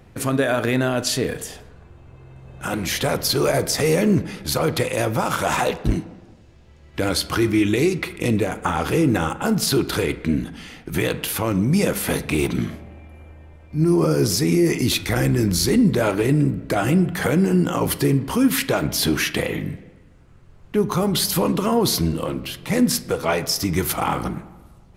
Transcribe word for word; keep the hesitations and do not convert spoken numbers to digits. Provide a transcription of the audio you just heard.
von der Arena erzählt. Anstatt zu erzählen, sollte er Wache halten. Das Privileg, in der Arena anzutreten, wird von mir vergeben. Nur sehe ich keinen Sinn darin, dein Können auf den Prüfstand zu stellen. Du kommst von draußen und kennst bereits die Gefahren.